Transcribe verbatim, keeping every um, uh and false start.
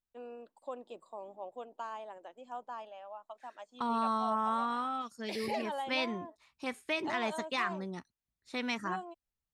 เป็นคนเก็บของของคนตายหลังจากที่เขาตายแล้วอะเขาทำอาชีพอ๋อนี้กับพ่อเขาอะ เคยดูเฮ อะไรนะฟเว่นเฮฟเว่นเอออะไรสักอย่าเออใช่งหนึ่งอะใช่ไหมคะเรื่องนี้